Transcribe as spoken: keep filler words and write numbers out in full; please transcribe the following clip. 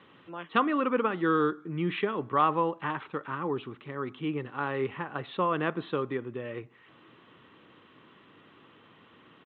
Tell me a little bit about your new show, Bravo After Hours with Carrie Keegan. I ha- I saw an episode the other day.